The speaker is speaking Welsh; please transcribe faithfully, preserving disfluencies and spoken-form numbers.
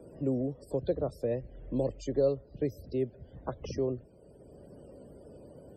nhw, ffotograffau, Mortugal, Rhithdyb, Acsiwn.